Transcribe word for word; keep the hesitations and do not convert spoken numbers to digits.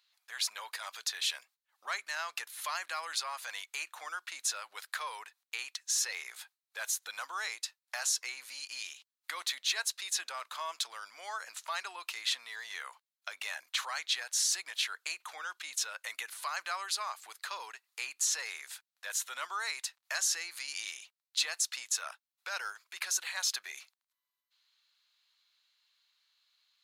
There's no competition. Right now, get five dollars off any eight-corner pizza with code eight save. That's the number eight, S A V E. Go to jets pizza dot com to learn more and find a location near you. Again, try Jet's signature eight-corner pizza and get five dollars off with code eight save. That's the number eight, S A V E. Jet's Pizza. Better because it has to be.